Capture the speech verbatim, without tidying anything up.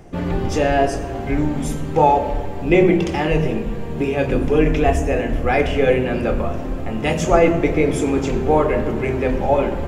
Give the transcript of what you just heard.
Jazz, blues, pop, name it anything. We have the world-class talent right here in Ahmedabad, and that's why it became so much important to bring them all